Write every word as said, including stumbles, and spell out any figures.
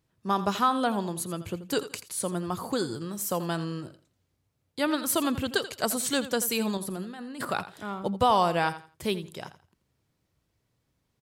man behandlar honom som en produkt, som en maskin, som en ja men som en produkt. Alltså sluta se honom som en människa ja. Och bara tänka